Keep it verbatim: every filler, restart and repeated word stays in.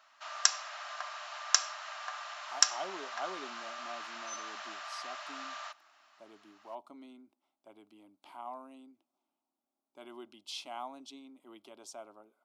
I, I would I would imagine that it would be accepting, that it would be welcoming, that it would be empowering, that it would be challenging. It would get us out of our,